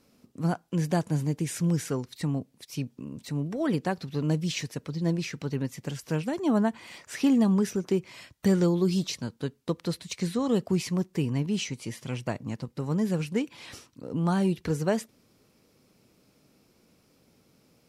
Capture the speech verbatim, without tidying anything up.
вона не здатна знайти смисл в цьому, в цій, в цьому болі, так? Тобто навіщо це потрібно, навіщо потрібно це страждання, вона схильна мислити телеологічно, тобто з точки зору якоїсь мети, навіщо ці страждання. Тобто вони завжди мають призвести